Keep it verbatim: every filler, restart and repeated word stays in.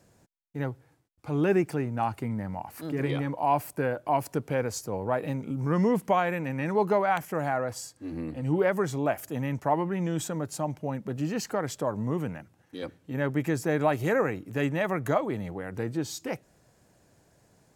you know, politically knocking them off, mm, getting yeah. them off the off the pedestal, right? And remove Biden, and then we'll go after Harris mm-hmm. and whoever's left, and then probably Newsom at some point. But you just got to start moving them, yeah. you know, because they're like Hillary. They never go anywhere. They just stick.